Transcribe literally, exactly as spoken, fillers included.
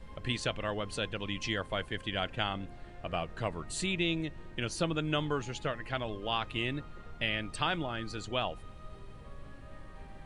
a piece up at our website, W G R five fifty dot com, about covered seating. You know, some of the numbers are starting to kind of lock in, and timelines as well.